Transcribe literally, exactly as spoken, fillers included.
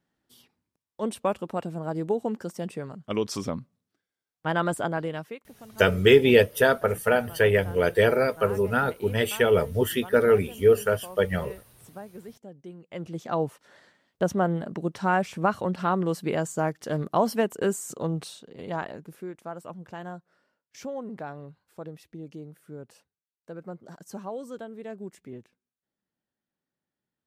Und Sportreporter von Radio Bochum, Christian Schürmann. Hallo zusammen. Mein Name ist Annalena Fedke von Radio També viatjà per França i Anglaterra per donar a conèixer la música religiosa espanyola. Zwei Gesichter dingen endlich auf. Dass man brutal schwach und harmlos, wie er es sagt, ähm, auswärts ist. Und ja, gefühlt war das auch ein kleiner Schongang vor dem Spiel gegen Fürth, damit man zu Hause dann wieder gut spielt.